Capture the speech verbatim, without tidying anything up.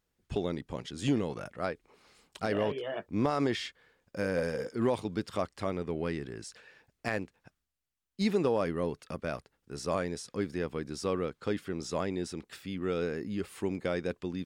pull any punches. You know that, right? I yeah, wrote yeah. Mamish uh, Rochel B'Tchak Tana the way it is. And even though I wrote about the Zionists, Oivdei Avodah Zarah, Kaifrim Zionism, Kfira, Yefrum guy that believes